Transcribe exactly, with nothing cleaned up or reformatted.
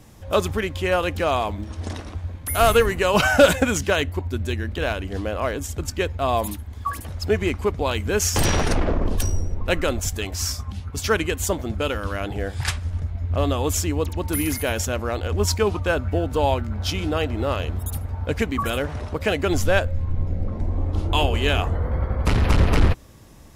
That was a pretty chaotic, um... Ah, there we go. This guy equipped a digger. Get out of here, man. Alright, let's, let's get, um... let's maybe equip like this. That gun stinks. Let's try to get something better around here. I don't know. Let's see. What, what do these guys have around? Uh, let's go with that Bulldog G ninety-nine. That could be better. What kind of gun is that? Oh, yeah.